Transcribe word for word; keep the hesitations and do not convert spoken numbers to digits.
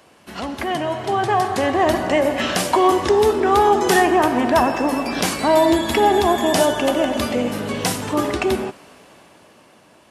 Aunque no pueda tenerte con tu nombre y a mi lado, aunque no deba quererte, porque